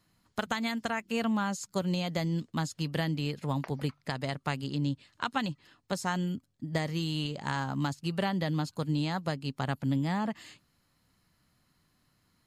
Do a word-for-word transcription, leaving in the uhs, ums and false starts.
Pertanyaan terakhir Mas Kurnia dan Mas Gibran di Ruang Publik K B R pagi ini. Apa nih pesan dari uh, Mas Gibran dan Mas Kurnia bagi para pendengar?